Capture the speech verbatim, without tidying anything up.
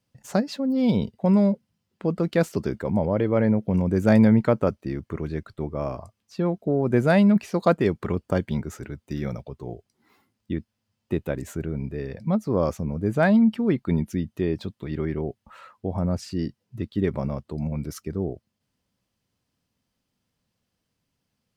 最初にこのポッドキャストというか、まあ、我々のこのデザインの見方っていうプロジェクトが、一応こうデザインの基礎過程をプロトタイピングするっていうようなことを言ってたりするんで、まずはそのデザイン教育についてちょっといろいろお話できればなと思うんですけど、